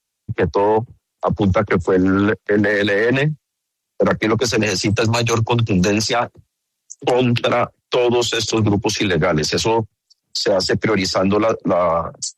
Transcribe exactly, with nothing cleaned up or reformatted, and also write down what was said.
que todo apunta que fue el L L N, pero aquí lo que se necesita es mayor contundencia contra todos estos grupos ilegales. Eso se hace priorizando la, la,